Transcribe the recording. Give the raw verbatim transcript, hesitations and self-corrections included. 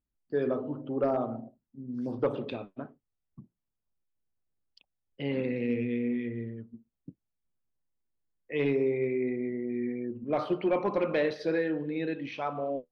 che è la cultura nordafricana. E, e la struttura potrebbe essere unire, diciamo,